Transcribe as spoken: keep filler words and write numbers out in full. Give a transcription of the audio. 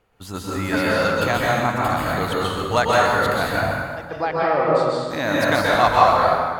The, the uh, cap, those are black covers, kind of. Like the black covers. Yeah, it's kind of pop out.